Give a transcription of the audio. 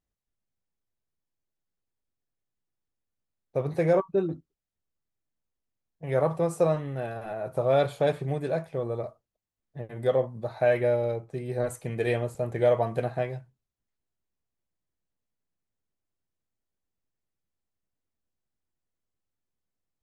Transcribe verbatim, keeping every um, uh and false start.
طب انت جربت ال... جربت مثلا آه، تغير شوية في مود الأكل ولا لأ؟ يعني تجرب حاجة، تيجي هنا اسكندرية مثلا تجرب عندنا حاجة.